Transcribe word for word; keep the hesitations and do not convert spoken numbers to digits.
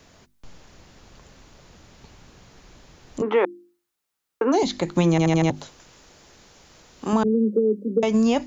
Джой, знаешь, как меня нет? Маленькая тебя не